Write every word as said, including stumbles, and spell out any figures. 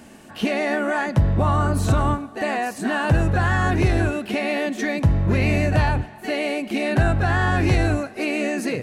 Can't write one song that's not about you. Can't drink without thinking about you. Is it